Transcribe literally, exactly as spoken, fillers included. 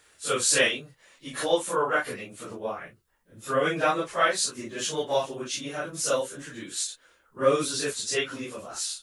So saying, he called for a reckoning for the wine, and throwing down the price of the additional bottle which he had himself introduced, rose as if to take leave of us.